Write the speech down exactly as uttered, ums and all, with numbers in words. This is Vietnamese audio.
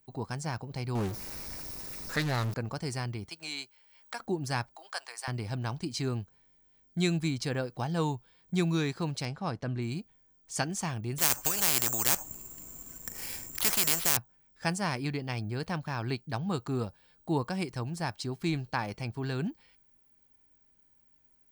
của khán giả cũng thay đổi. Khách hàng cần có thời gian để thích nghi, các cụm rạp cũng cần thời gian để hâm nóng thị trường. Nhưng vì chờ đợi quá lâu, nhiều người không tránh khỏi tâm lý sẵn sàng đến rạp mỗi ngày để bù đắp. Trước khi đến rạp, khán giả yêu điện ảnh nhớ tham khảo lịch đóng mở cửa của các hệ thống rạp chiếu phim tại thành phố lớn